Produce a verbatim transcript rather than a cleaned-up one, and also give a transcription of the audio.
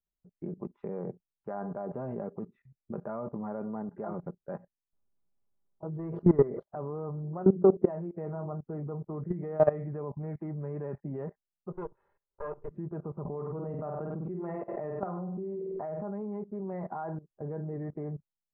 ये कुछ अ, क्या अंदाजा है या कुछ बताओ, तुम्हारा अनुमान क्या हो सकता है? अब देखिए, अब मन तो क्या ही कहना, मन तो एकदम टूट ही गया है कि जब अपनी टीम नहीं रहती है तो और किसी पे तो सपोर्ट हो नहीं पाता, क्योंकि मैं ऐसा हूँ कि ऐसा नहीं है कि मैं आज अगर मेरी टीम